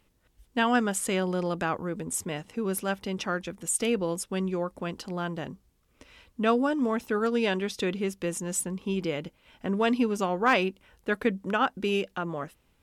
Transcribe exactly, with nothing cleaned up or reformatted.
Now I must say a little about Reuben Smith, who was left in charge of the stables when York went to London. No one more thoroughly understood his business than he did, and when he was all right, there could not be a more